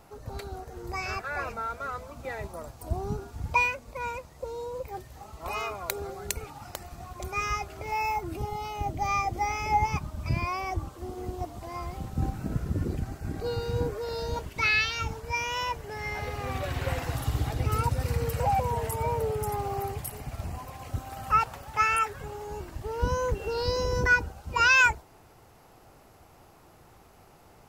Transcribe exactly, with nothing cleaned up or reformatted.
मामा हमने क्या है बड़ा